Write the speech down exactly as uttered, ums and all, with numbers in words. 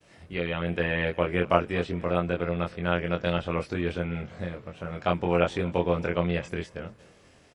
Y obviamente cualquier partido es importante, pero una final que no tengas a los tuyos en, eh, pues en el campo pues ha sido un poco, entre comillas, triste, ¿no?